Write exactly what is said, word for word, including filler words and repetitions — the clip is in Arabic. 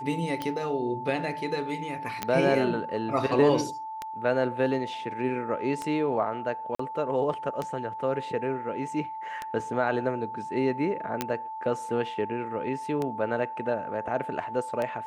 بنية كده وبنى كده بنية بنى تحتية. ال- أنا الفيلن خلاص. بنى الفيلن الشرير الرئيسي، وعندك والتر، وهو والتر اصلا يعتبر الشرير الرئيسي. بس ما علينا من الجزئية دي. عندك كاس هو الشرير الرئيسي، وبنى لك كده بقيت عارف الاحداث رايحة